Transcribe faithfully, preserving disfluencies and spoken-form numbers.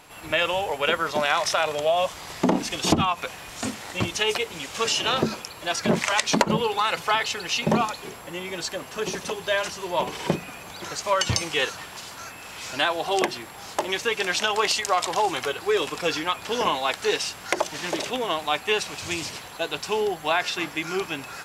metal or whatever's on the outside of the wall. It's going to stop it. Then you take it and you push it up, and that's going to fracture, put a little line of fracture in the sheetrock, and then you're just going to push your tool down into the wall as far as you can get it. And that will hold you. And you're thinking there's no way sheetrock will hold me, but it will, because you're not pulling on it like this. You're going to be pulling on it like this, which means that the tool will actually be moving